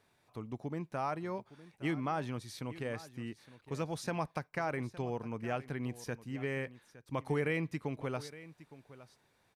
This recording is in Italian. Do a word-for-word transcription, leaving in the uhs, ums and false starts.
il documentario, io immagino si siano chiesti cosa possiamo attaccare intorno di altre iniziative insomma coerenti con quella